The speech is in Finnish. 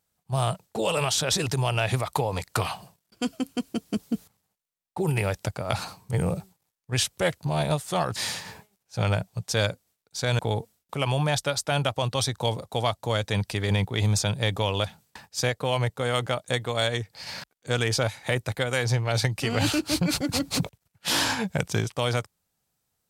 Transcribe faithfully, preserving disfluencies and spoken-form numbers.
Mä oon kuolemassa ja silti mä oon näin hyvä koomikko. Kunnioittakaa minua. Respect my authority. Se on, mutta se, se niin kuin, kyllä mun mielestä stand-up on tosi kova, kova koetinkivi niin kuin ihmisen egolle. Se koomikko, jonka ego ei ölise, heittäkööt ensimmäisen kiven. Et siis toiset